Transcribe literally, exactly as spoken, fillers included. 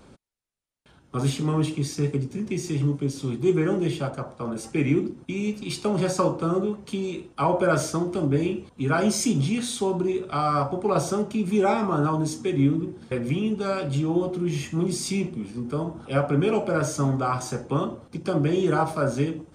Nós estimamos que cerca de trinta e seis mil pessoas deverão deixar a capital nesse período e estamos ressaltando que a operação também irá incidir sobre a população que virá a Manaus nesse período, é vinda de outros municípios. Então, é a primeira operação da Arcepan que também irá fazer